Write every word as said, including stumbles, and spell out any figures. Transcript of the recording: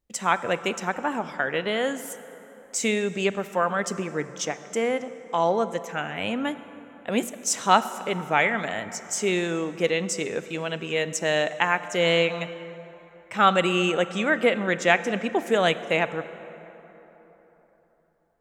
talk like they talk about how hard it is to be a performer, to be rejected all of the time. I mean, it's a tough environment to get into if you want to be into acting, comedy. Like, you are getting rejected, and people feel like they have